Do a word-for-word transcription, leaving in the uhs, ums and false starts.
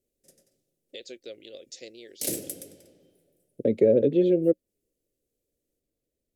It took them, you know, like ten years. My God, I just remember